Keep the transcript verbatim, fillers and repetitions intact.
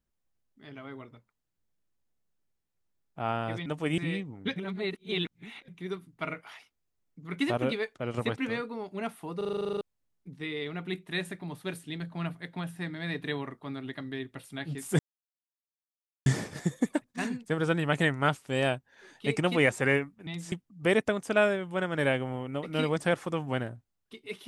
Me la voy a guardar. ¿Qué Ah, opinas no podía ir, de po. la mayoría del escrito para... Ay, ¿por qué siempre Para, que ve- para el siempre repuesto. veo como una foto de una Play tres es como super slim? Es como, una- es como ese meme de Trevor cuando le cambié el personaje. Sí. Tan... Siempre son imágenes más feas. Es ¿Qué, que no qué podía hacer. el- si- necesitas? ver esta consola de buena manera, como no, Es no le que, pueden sacar fotos buenas. que- es que